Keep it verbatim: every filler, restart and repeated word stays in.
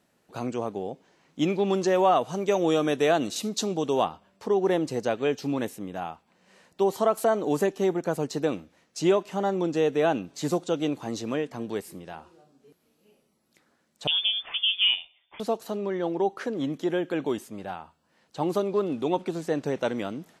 강조하고 인구 문제와 환경오염에 대한 심층 보도와 프로그램 제작을 주문했습니다. 또 설악산 오색 케이블카 설치 등 지역 현안 문제에 대한 지속적인 관심을 당부했습니다. 추석 선물용으로 큰 인기를 끌고 있습니다. 정선군 농업기술센터에 따르면